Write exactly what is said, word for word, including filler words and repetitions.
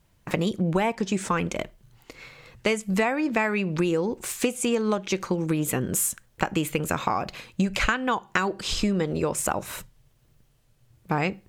Stephanie, where could you find it? There's very, very real physiological reasons that these things are hard. You cannot out-human yourself, right?